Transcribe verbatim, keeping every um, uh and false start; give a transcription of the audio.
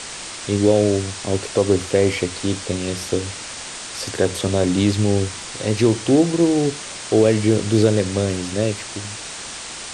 Igual a Oktoberfest aqui tem essa, esse tradicionalismo. É de outubro ou é de- dos alemães, né? Tipo,